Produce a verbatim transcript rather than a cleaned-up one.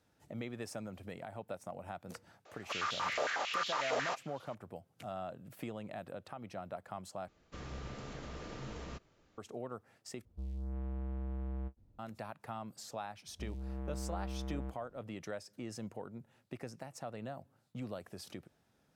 and maybe they send them to me. I hope that's not what happens. Pretty sure it doesn't. Get that uh, much more comfortable uh, feeling at uh, TommyJohn.com slash first order safe. Dot com slash stew. The slash stew part of the address is important because that's how they know you like this stupid.